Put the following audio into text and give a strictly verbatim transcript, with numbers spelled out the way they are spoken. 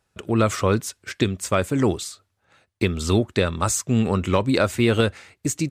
Olaf Scholz stimmt zweifellos. Im Sog der Masken- und Lobbyaffäre ist die